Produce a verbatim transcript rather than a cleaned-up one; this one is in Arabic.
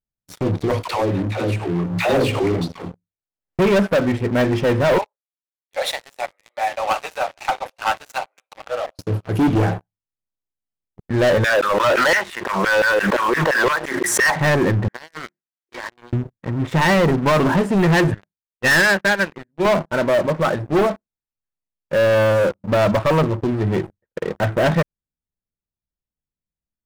بتروح توالي ثلاث شهور ثلاث شهور يا مصطفى. ليه يا اسطى مش ما مش هيزهقوا؟ مش هتزهق من لو هتزهق من حاجه هتزهق من القاهره يا مصطفى اكيد يعني. لا لا لا ماشي. طب طب انت دلوقتي في الساحل انت فاهم يعني مش عارف برضه حاسس ان هزهق يعني. انا فعلا اسبوع انا بطلع اسبوع أه بخلص بكون زهقت في اخر